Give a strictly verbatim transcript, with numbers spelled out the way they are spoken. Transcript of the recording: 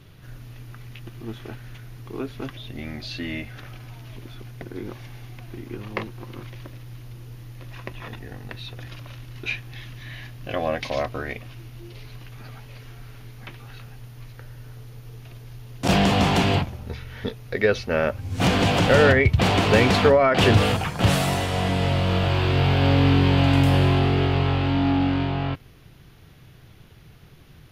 Go this way. Go this way. So you can see. There you go. There you go. Try to get them this way. They don't want to cooperate. I guess not. Alright, thanks for watching.